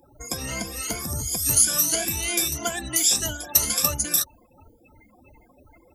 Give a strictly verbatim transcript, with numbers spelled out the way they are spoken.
دوستم داری من نیشتم خاطر